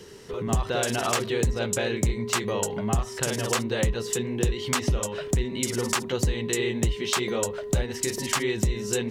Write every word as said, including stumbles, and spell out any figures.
Und mach deine Audio in sein Bell gegen T-Bow. Machst keine Runde, ey, das finde ich mies low. Bin evil und gut aussehend, ähnlich wie Shigo. Deine Skills nicht real, sie sind